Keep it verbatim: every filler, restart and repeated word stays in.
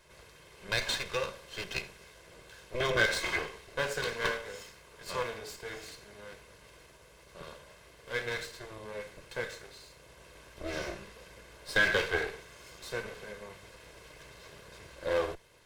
Mexico City. New Mexico. That's in America. It's oh. one of the states in America. Oh. Right next to uh, Texas. Yeah. Santa Fe. Santa Fe, no. Uh,